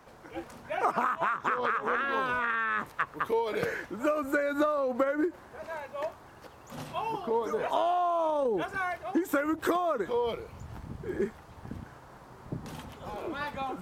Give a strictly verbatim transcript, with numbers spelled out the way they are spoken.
Record that. Zoe say it's on, baby. That's how it go. Oh. Record that. Oh. That's how it go. He said record it. Record it. Oh, my God.